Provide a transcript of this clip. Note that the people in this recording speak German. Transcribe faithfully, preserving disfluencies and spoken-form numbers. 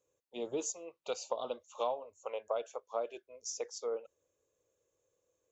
Wir wissen, dass vor allem Frauen von den weit verbreiteten sexuellen